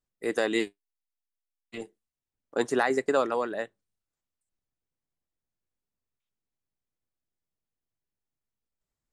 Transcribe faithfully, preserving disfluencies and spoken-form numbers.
ايه ده ليه؟ وانت اللي عايزه كده ولا هو اللي قال؟